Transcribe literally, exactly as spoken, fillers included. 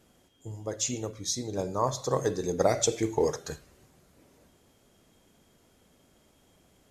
Un bacino più simile al nostro e delle braccia più corte.